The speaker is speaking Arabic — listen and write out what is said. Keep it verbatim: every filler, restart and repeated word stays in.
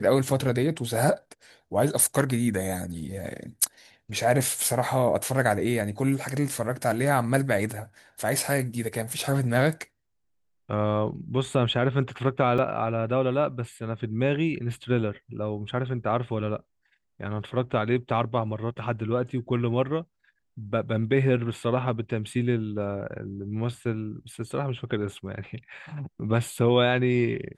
في اول فتره ديت وزهقت، وعايز افكار جديده يعني. آه، مش عارف بصراحه اتفرج على ايه يعني. كل الحاجات اللي اتفرجت عليها عمال بعيدها، فعايز حاجه جديده. كان مفيش حاجه في دماغك؟ آه بص، انا مش عارف انت اتفرجت على على ده ولا لا، بس انا في دماغي انستريلر، لو مش عارف انت عارفه ولا لا. يعني انا اتفرجت عليه بتاع اربع مرات لحد دلوقتي، وكل مره ب- بنبهر بالصراحه بتمثيل ال- الممثل، بس الصراحه مش فاكر اسمه يعني. بس هو يعني